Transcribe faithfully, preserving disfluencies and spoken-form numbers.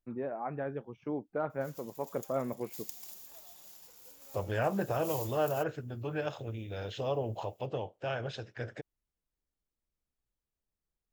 عندي عندي عايز يخشوه وبتاع فاهم، فبفكر فعلا اخشه. طب يا عم تعالى، والله انا عارف ان الدنيا اخر الشهر ومخبطه وبتاع، يا باشا تكاتك